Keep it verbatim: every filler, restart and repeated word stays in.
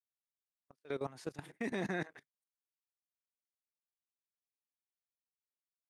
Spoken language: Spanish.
No se le conoce también.